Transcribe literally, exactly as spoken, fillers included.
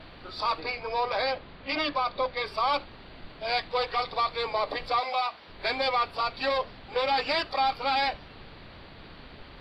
साथी इन्वॉल्व है। इन्हीं बातों के साथ ए, कोई गलत बातें माफी चाहूंगा। धन्यवाद साथियों, मेरा यही प्रार्थना है